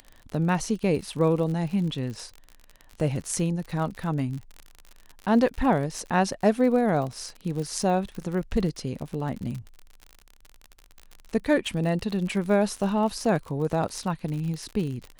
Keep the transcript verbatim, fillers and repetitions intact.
the massy gates rolled on their hinges. They had seen the Count coming. And at Paris, as everywhere else, he was served with the rapidity of lightning. The coachman entered and traversed the half-circle without slackening his speed,